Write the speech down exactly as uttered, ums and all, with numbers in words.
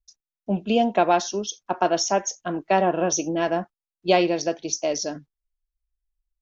Omplien cabassos apedaçats amb cara resignada i aires de tristesa.